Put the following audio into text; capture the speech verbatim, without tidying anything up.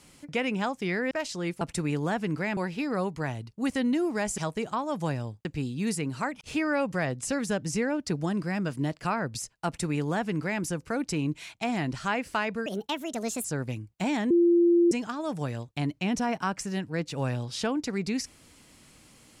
Getting healthier, especially up to eleven grams or Hero Bread with a new recipe healthy olive oil recipe using Heart. Hero Bread serves up zero to one gram of net carbs, up to eleven grams of protein, and high fiber in every delicious serving. And using olive oil, an antioxidant-rich oil shown to reduce